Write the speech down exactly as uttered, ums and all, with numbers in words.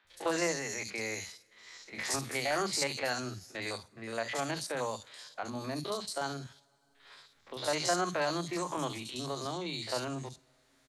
pues desde que, que se ampliaron sí ahí quedan medio, medio gachones, pero al momento están, pues ahí se andan pegando un tiro con los vikingos, ¿no? Y salen un poco